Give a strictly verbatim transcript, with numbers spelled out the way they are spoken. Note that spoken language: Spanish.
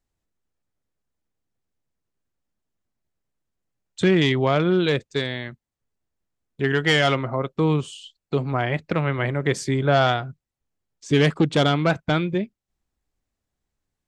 Sí, igual, este, yo creo que a lo mejor tus, tus maestros, me imagino que sí la, sí la escucharán bastante.